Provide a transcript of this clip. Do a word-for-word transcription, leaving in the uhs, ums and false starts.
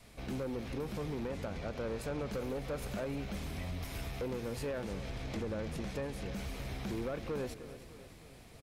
donde el triunfo es mi meta. Atravesando tormentas hay en el océano de la existencia. Mi barco de